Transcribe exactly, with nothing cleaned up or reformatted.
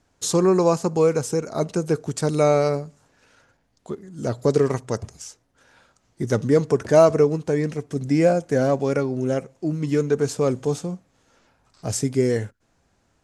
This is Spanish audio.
solo lo vas a poder hacer antes de escuchar la- cu- las cuatro respuestas. Y también por cada pregunta bien respondida te vas a poder acumular un millón de pesos al pozo. Así que